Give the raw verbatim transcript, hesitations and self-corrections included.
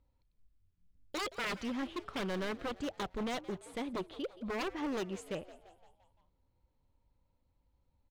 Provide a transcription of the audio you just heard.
এই ঐতিহাসিক খননৰ প্ৰতি আপোনাৰ উৎসাহ দেখি বৰ ভাল লাগিছে!